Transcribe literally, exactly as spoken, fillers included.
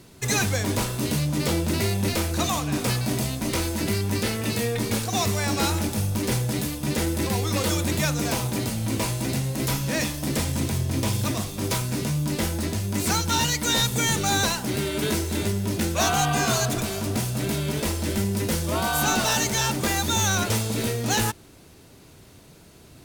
Good, baby. Come on now. Come on, Grandma. Come on, we're gonna do it together now. Yeah. Come on. Somebody grab Grandma. Let her do the twist. Somebody grab Grandma. Let her